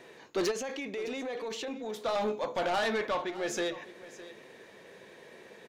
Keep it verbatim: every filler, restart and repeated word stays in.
तो जैसा कि डेली मैं क्वेश्चन पूछता हूं पढ़ाए हुए टॉपिक में से,